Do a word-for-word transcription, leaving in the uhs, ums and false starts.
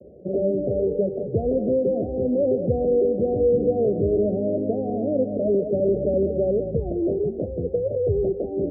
कल बुरहान जल जल जल बुरहान कल कल कल कल